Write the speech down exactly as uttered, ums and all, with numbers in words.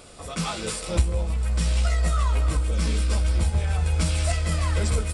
Aber alles verloren. Und du verlierst noch viel mehr.